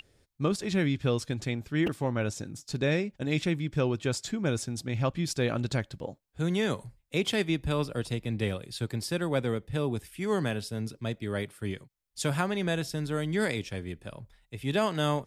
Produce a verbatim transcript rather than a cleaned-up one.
Most H I V pills contain three or four medicines. Today, an H I V pill with just two medicines may help you stay undetectable. Who knew? H I V pills are taken daily, so consider whether a pill with fewer medicines might be right for you. So how many medicines are in your H I V pill? If you don't know,